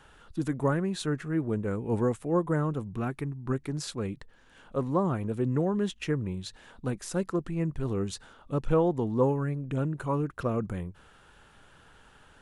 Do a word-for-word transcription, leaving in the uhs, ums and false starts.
Through the grimy surgery window, over a foreground of blackened brick and slate, a line of enormous chimneys, like cyclopean pillars, upheld the lowering, dun-colored cloud bank.